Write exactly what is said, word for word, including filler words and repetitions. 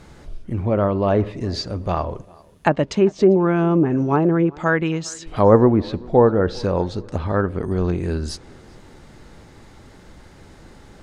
in what our life is about. At the tasting room and winery parties. However we support ourselves, at the heart of it really is